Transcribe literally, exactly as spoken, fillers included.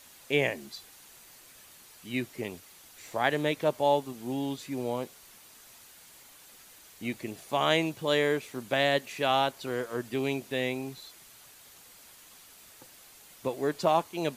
And you can try to make up all the rules you want. You can fine players for bad shots or, or doing things. But we're talking